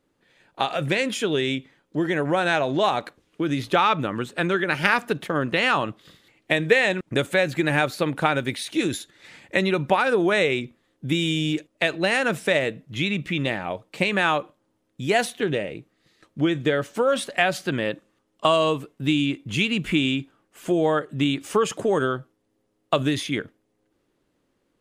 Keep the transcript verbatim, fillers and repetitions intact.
Uh, eventually, we're going to run out of luck with these job numbers, and they're going to have to turn down. And then the Fed's going to have some kind of excuse. And, you know, by the way, the Atlanta Fed, G D P Now, came out yesterday with their first estimate of the G D P for the first quarter of this year.